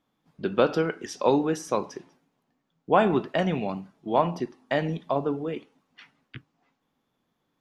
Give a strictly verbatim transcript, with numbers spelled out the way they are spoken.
The butter is always salted. Why would anyone want it any other way?